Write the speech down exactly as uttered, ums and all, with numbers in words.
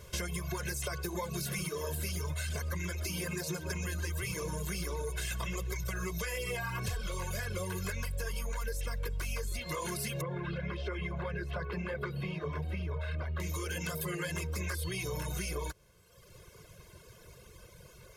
Show you what it's like to always feel, feel like I'm empty and there's nothing really real, real. I'm looking for a way out. Hello, hello. Let me tell you what it's like to be a zero, zero. Let me show you what it's like to never feel, feel like I'm good enough for anything that's real, real.